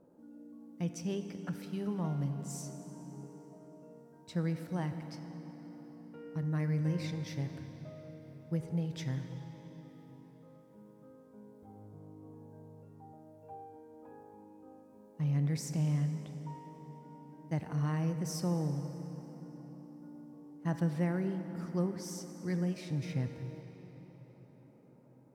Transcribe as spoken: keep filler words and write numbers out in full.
I take a few moments to reflect on my relationship with nature. I understand that I, the soul, have a very close relationship